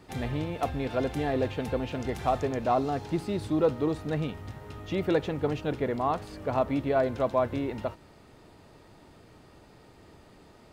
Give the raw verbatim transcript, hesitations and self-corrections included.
नहीं, अपनी गलतियां इलेक्शन कमीशन के खाते में डालना किसी सूरत दुरुस्त नहीं। चीफ इलेक्शन कमिश्नर के रिमार्क्स। कहा, पीटीआई इंट्रा पार्टी